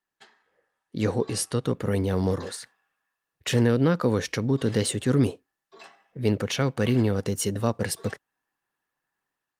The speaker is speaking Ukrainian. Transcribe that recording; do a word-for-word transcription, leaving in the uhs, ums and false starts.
Його істоту пройняв мороз. Чи не однаково, що бути десь у тюрмі? Він почав порівнювати ці два перспективи.